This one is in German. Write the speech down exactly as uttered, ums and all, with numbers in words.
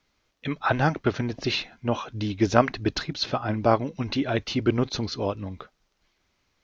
Im Anhang befindet sich noch die gesamte Betriebsvereinbarung und die I T-Benutzungsordnung.